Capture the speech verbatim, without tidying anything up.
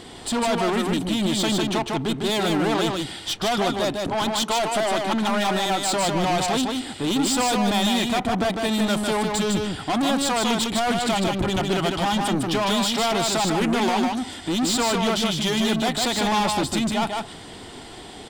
Two over Rhythmic Gear, you seem to drop the bit there and really struggle at that point. Skyfire coming around the outside nicely. The inside Manning, a couple back then in the field too. On the outside looks Courage starting to put in a bit of a claim from Johnny. Strata's son ridden along. The inside Yoshi Junior, back second last is Tinker.